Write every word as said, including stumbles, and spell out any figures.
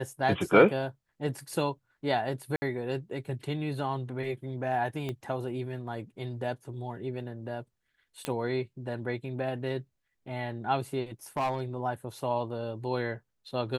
That's, that's Is it like good? a it's so yeah, it's very good. It it continues on Breaking Bad. I think it tells an even like in depth, more even in depth story than Breaking Bad did. And obviously, it's following the life of Saul, the lawyer. So a good